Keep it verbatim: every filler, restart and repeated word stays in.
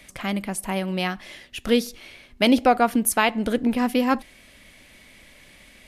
keine Kasteiung mehr. Sprich, wenn ich Bock auf einen zweiten, dritten Kaffee habe,